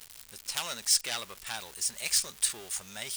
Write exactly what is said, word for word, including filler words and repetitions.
The Talon Excalibur paddle is an excellent tool for making